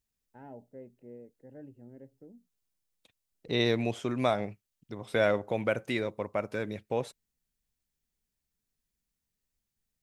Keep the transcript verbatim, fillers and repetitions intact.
Ah, ok, ¿qué, qué religión eres tú? Eh, musulmán, o sea, convertido por parte de mi esposa.